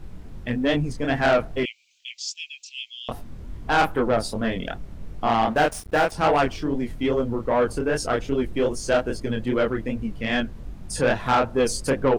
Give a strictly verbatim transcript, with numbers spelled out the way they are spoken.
and then he's going to have a extended time off after WrestleMania. Um, that's that's how I truly feel in regards to this. I truly feel that Seth is going to do everything he can to have this to go